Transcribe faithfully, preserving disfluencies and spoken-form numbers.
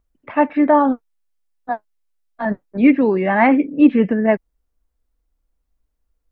他知道了，呃，女主原来一直都在